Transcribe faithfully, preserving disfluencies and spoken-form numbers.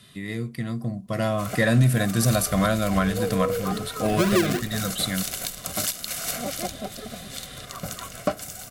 video que uno compraba, que eran diferentes a las cámaras normales de tomar fotos, o también tenían opción.